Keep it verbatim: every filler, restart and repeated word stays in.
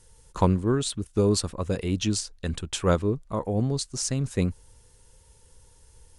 converse with those of other ages, and to travel are almost the same thing.